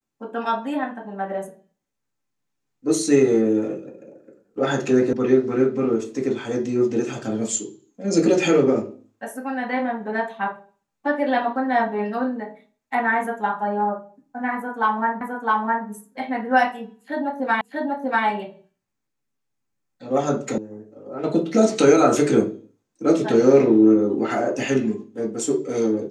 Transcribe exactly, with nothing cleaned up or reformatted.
كنت مقضيها انت في المدرسة؟ بصي، الواحد كده كده يكبر يكبر يكبر ويفتكر الحاجات دي ويفضل يضحك على نفسه. يعني ذكريات حلوة بقى. بس كنا دايما بنضحك. فاكر لما كنا بنقول انا عايزة اطلع طيار، انا عايزة اطلع مهندس، عايزة اطلع مهندس. احنا دلوقتي في خدمة اجتماعية، خدمة اجتماعية. الواحد كان أنا كنت طلعت الطيار على فكرة. طلعت الطيار و- وحققت حلمي، بقيت بسوق آه،